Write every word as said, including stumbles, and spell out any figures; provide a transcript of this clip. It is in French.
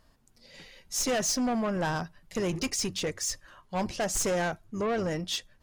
C'est à ce moment-là que les Dixie Chicks remplacèrent Laura Lynch